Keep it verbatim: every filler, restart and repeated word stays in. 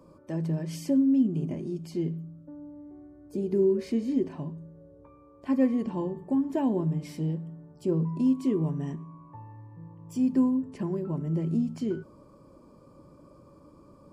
得着生命里的医治。基督是日头，他这日头光照我们时，就医治我们。基督成为我们的医治。